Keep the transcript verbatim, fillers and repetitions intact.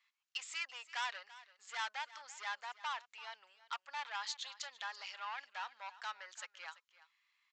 ਇਸੇ ਦੇ ਕਾਰਨ ਜ਼ਿਆਦਾ ਤੋਂ ਜ਼ਿਆਦਾ ਭਾਰਤੀਆਂ ਨੂੰ ਆਪਣਾ ਰਾਸ਼ਟਰੀ ਝੰਡਾ ਲਹਿਰਾਉਣ ਦਾ ਮੌਕਾ ਮਿਲ ਸਕਿਆ।